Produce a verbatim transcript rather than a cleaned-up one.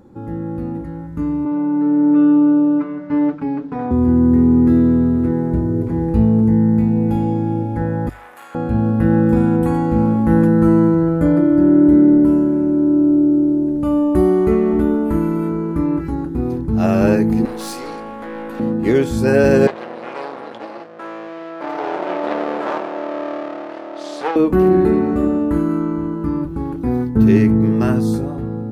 I can see you're sad, so pure. Take my song.